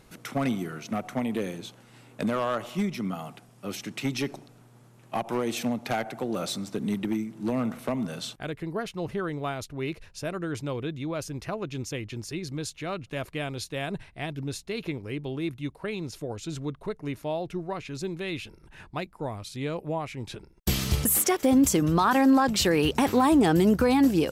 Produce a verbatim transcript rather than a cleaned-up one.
twenty years, not twenty days. And there are a huge amount of strategic, operational and tactical lessons that need to be learned from this. At a congressional hearing last week, senators noted U S intelligence agencies misjudged Afghanistan and mistakenly believed Ukraine's forces would quickly fall to Russia's invasion. Mike Gracia, Washington. Step into modern luxury at Langham in Grandview.